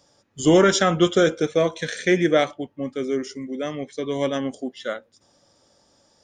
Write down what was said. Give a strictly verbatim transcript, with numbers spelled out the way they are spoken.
ظهرش هم دو تا اتفاق که خیلی وقت بود منتظرشون بودم افتاد و حالمو خوب کرد.